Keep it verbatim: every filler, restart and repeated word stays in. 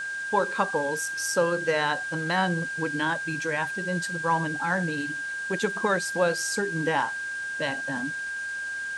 for couples so that the men would not be drafted into the Roman army, which of course was certain death back then.